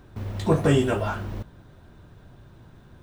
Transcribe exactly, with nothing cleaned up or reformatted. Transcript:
คนตีนเหรอวะ